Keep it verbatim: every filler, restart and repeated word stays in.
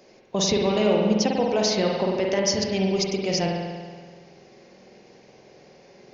O, si voleu, mitja població amb competències lingüístiques